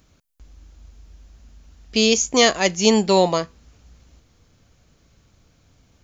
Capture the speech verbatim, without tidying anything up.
песня один дома